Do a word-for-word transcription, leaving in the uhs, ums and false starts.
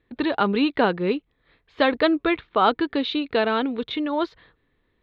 اوترٕ امریکہ گٔیہ سڑکن پیٹھ فاقہ کشی کران وٕچھنۍ اوس